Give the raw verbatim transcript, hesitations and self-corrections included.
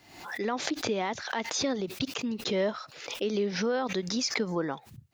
L'amphithéâtre attire les pique-niqueurs et les joueurs de disques volants.